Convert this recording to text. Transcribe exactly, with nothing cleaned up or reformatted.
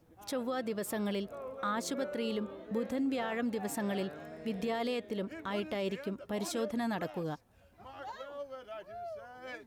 ചൊവ്വ ദിവസങ്ങളിൽ ആശുപത്രിയിലും ബുധൻ വ്യാഴം ദിവസങ്ങളിൽ വിദ്യാലയത്തിലും ആയിട്ടായിരിക്കും പരിശോധന നടക്കുക.